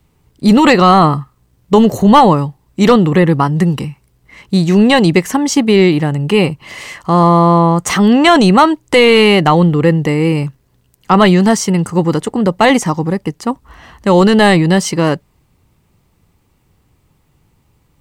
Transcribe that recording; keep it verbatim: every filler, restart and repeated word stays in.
이 노래가 너무 고마워요. 이런 노래를 만든 게. 이 육 년 이백삼십 일이라는 게 어, 작년 이맘때 나온 노래인데 아마 윤하 씨는 그거보다 조금 더 빨리 작업을 했겠죠? 근데 어느 날 윤하 씨가